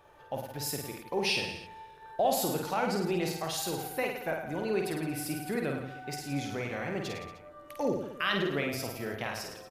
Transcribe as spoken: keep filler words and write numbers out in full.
of the Pacific Ocean. Also, the clouds on Venus are so thick that the only way to really see through them is to use radar imaging. Oh, and it rains sulfuric acid.